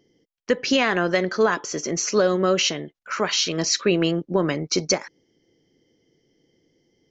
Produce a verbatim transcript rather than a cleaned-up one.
The piano then collapses in slow motion, crushing a screaming woman to death.